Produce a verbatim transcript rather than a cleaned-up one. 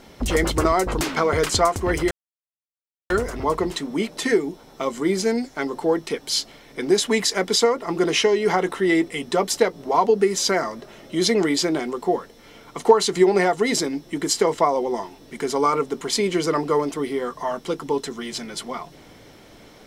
James Bernard from Propellerhead Software here, and welcome to week two of Reason and Record Tips. In this week's episode, I'm going to show you how to create a dubstep wobble-based sound using Reason and Record. Of course, if you only have Reason, you could still follow along, because a lot of the procedures that I'm going through here are applicable to Reason as well.